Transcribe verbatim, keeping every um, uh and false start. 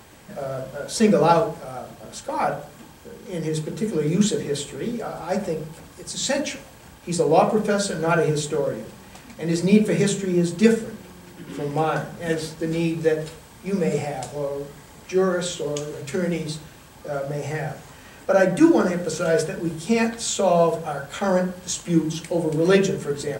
uh, single out uh, Scott in his particular use of history. Uh, I think it's essential. He's a law professor, not a historian. And his need for history is different from mine, as the need that you may have, or jurists or attorneys uh, may have. But I do want to emphasize that we can't solve our current disputes over religion, for example.